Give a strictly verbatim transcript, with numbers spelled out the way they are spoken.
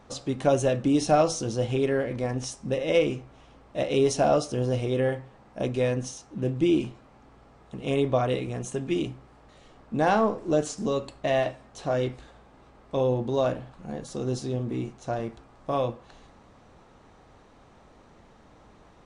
because at B's house there's a hater against the A. At A's house there's a hater against the B, an antibody against the B. Now let's look at type O blood. All right, so this is going to be type O.